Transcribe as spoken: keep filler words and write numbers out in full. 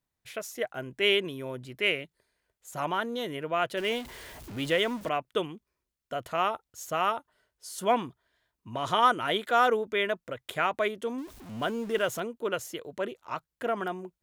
वर्षस्य अन्ते नियोजिते सामान्यनिर्वाचने विजयं प्राप्तुं, तथा सा स्वं महानायिकारूपेण प्रख्यापयितुं मन्दिरसङ्कुलस्य उपरि आक्रमणं कृतवती।